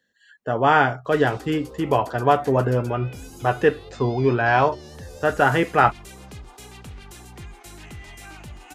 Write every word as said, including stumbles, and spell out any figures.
แต่ว่าก็อย่างที่ที่บอกกันว่าตัวเดิมมันบัดเจ็ตสูงอยู่แล้วถ้าจะให้ปรับ